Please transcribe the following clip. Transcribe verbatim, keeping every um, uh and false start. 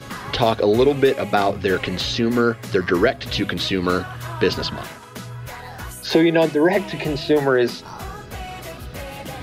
talk a little bit about their consumer, their direct-to-consumer business model. So, you know, direct-to-consumer is